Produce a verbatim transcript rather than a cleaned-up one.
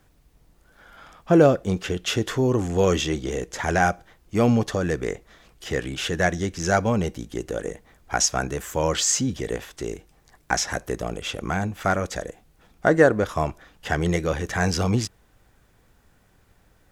حالا اینکه چطور واژه طلب یا مطالبه که ریشه در یک زبان دیگه داره پسوند فارسی گرفته از حد دانش من فراتره. اگر بخوام کمی نگاه طنزآمیز